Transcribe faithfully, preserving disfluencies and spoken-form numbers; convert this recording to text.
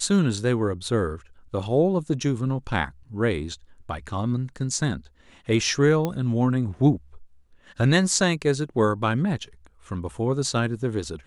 Soon as they were observed, the whole of the juvenile pack raised, by common consent, a shrill and warning whoop, and then sank as it were by magic from before the sight of their visitor.